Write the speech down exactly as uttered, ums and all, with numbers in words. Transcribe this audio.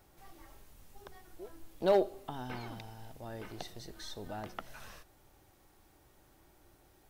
No! Uh, why are these physics so bad?